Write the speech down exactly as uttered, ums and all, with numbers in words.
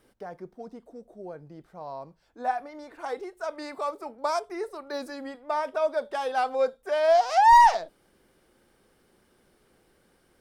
แกคือผู้ที่คู่ควรดีพร้อมและไม่มีใครที่จะมีความสุขมากที่สุดในชีวิตมากเท่ากับแกล่ะโมเจ